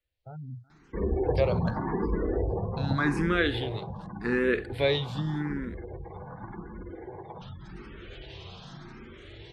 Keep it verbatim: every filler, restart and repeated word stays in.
Cara, mas imagina, é, vai vir.